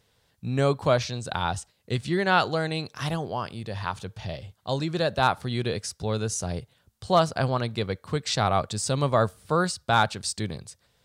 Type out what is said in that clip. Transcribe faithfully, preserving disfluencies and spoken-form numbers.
No questions asked. If you're not learning, I don't want you to have to pay. I'll leave it at that for you to explore the site. Plus, I want to give a quick shout out to some of our first batch of students.